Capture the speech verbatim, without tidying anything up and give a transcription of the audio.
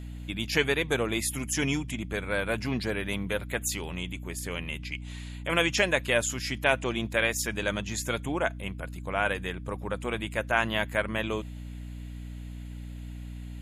riceverebbero le istruzioni utili per raggiungere le imbarcazioni di queste O N G. È una vicenda che ha suscitato l'interesse della magistratura e in particolare del procuratore di Catania Carmelo